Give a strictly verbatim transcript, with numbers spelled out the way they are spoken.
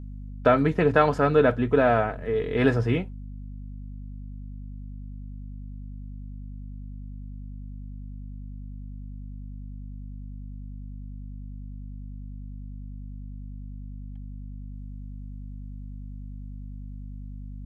¿También viste que estábamos hablando de la película eh, Él es así?